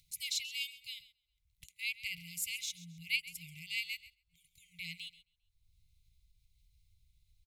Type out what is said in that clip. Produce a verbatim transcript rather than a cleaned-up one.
नाशिल्लें आमकां. तुवें टॅर्रासार शंबर एक झाडां लायल्यात म्हूण कुंड्यांनी.